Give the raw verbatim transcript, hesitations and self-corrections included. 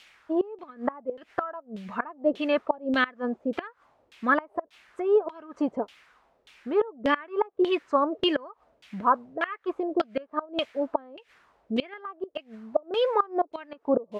यी भन्दा धेरै तडक भडक देखिने परिमार्जनसित मलाई साँच्चै अरुचि छ। मेरो गाडीलाई केही चम्किलो भद्दा किसिमको देखाउने उपाय मेरा लागि एकदमै मन नपर्ने कुरो हो।